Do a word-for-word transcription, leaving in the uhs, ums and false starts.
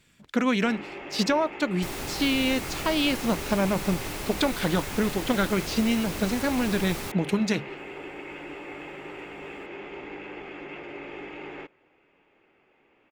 그리고 이런 지정학적 위치의 차이에서 나타나는 어떤 독점 가격, 그리고 독점 가격을 지닌 어떤 생산물들의 뭐 존재,